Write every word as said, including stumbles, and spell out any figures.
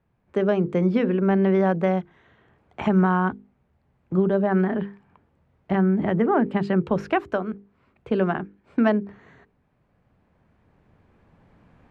det var inte en jul, men när vi hade hemma goda vänner. En, ja, det var kanske en påskafton till och med. Men